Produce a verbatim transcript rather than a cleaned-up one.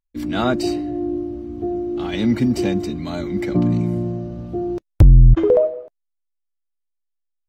If not, I am content in my own company.